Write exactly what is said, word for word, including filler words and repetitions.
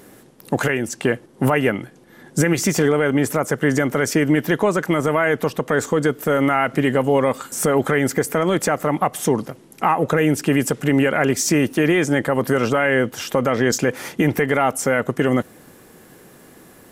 украинские военные. Заместитель главы администрации президента России Дмитрий Козак называет то, что происходит на переговорах с украинской стороной, театром абсурда. А украинский вице-премьер Алексей Резников утверждает, что даже если интеграция оккупированных